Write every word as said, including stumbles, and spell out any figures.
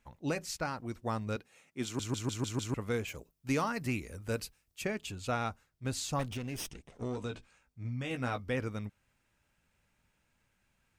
Let's start with one that is controversial. The idea that churches are misogynistic or that men are better than